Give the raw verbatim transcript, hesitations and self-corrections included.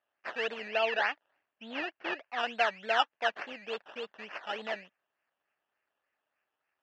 छोरी लौरा new kid on the block पछि देखिएकी छैनन्।